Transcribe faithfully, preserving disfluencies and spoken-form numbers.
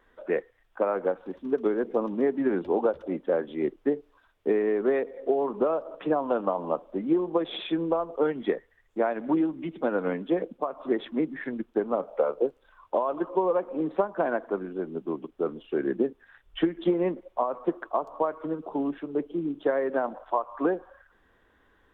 Karar Gazetesi'nde böyle tanımlayabiliriz. O gazeteyi tercih etti. Ee, ve orada planlarını anlattı. Yılbaşından önce, yani bu yıl bitmeden önce partileşmeyi düşündüklerini aktardı. Ağırlıklı olarak insan kaynakları üzerinde durduklarını söyledi. Türkiye'nin artık AK Parti'nin kuruluşundaki hikayeden farklı